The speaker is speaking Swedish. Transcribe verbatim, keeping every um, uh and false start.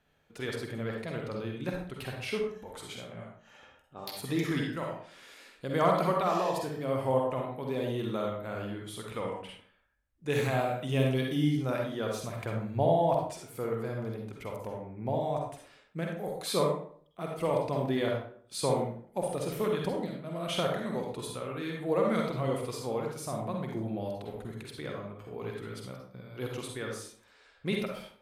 tre stycken i veckan, utan det är lätt att catcha upp också, känner jag. Ja. Så det är skitbra. Ja, men jag har inte hört alla avsnitt, men jag har hört dem, och det jag gillar är ju såklart det här genuina i att snacka mat, för vem vill inte prata om mat, men också att prata om det som oftast är följetongen när man har käkat något gott och sådär. Och det är, våra möten har ju oftast varit i samband med god mat och mycket spelande på retrospels meetup.